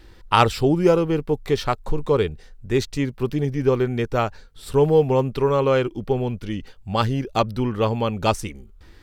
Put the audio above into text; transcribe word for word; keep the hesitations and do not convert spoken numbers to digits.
আর Saudi আরবের পক্ষে স্বাক্ষর করেন দেশটির প্রতিনিধিদলের নেতা শ্রম মন্ত্রণালয়ের উপমন্ত্রী মাহির আব্দুল রহমান গাসিম